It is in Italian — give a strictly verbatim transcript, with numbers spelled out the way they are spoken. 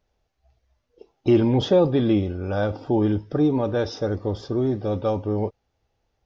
Il museo di Lille fu il primo ad essere costruito dopo